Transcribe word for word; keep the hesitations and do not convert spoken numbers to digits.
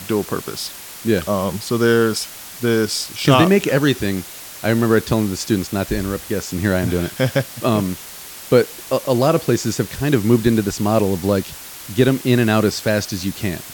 dual purpose. Yeah. Um, so there's this shop. They make everything. I remember telling the students not to interrupt guests, and here I am doing it. um, but a, a lot of places have kind of moved into this model of like, get them in and out as fast as you can.